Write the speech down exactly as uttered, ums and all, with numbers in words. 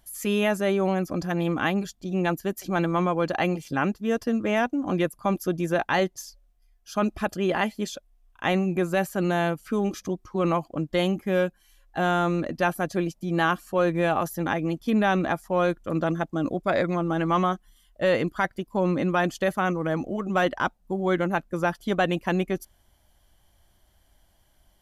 sehr, sehr jung ins Unternehmen eingestiegen. Ganz witzig, meine Mama wollte eigentlich Landwirtin werden und jetzt kommt so diese alt, schon patriarchisch eingesessene Führungsstruktur noch und Denke, ähm, dass natürlich die Nachfolge aus den eigenen Kindern erfolgt und dann hat mein Opa irgendwann meine Mama äh, im Praktikum in Weinstefan oder im Odenwald abgeholt und hat gesagt, hier bei den Karnickels